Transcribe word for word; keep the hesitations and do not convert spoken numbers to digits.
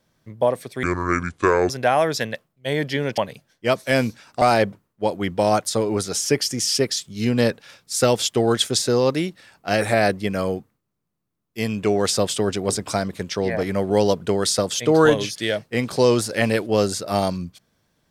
Bought it for three hundred eighty thousand dollars in May or June of twenty. Yep, and I what we bought. So it was a sixty-six unit self-storage facility. It had, you know, indoor self-storage. It wasn't climate controlled, yeah. but, you know, roll-up door self-storage. Enclosed, yeah. Enclosed, and it was um,